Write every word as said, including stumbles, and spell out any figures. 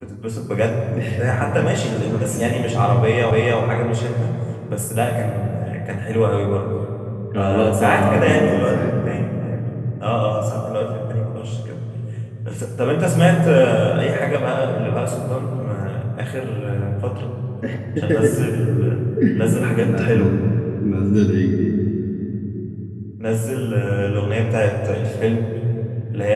بتتبسط بجد. ده حتى ماشي بس يعني مش عربية وهي وحاجة مش انت. بس لا، كان كان حلو قوي برضه. اه لا فساعات كده يعني، في الوقت صراحة. التاني يعني. اه اه ساعات الوقت التاني بخش كده. بس طب انت سمعت آه، اي حاجة بقى لبهاء سلطان آه، اخر آه، فترة؟ عشان نزل نزل حاجات حلوة. نزل ايه جديد؟ نزل آه، الأغنية بتاعت الفيلم اللي هي